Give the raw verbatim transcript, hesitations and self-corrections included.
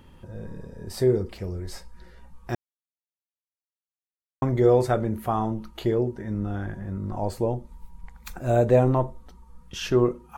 uh, serial killers. And girls have been found killed in uh, in Oslo. Uh, they are not sure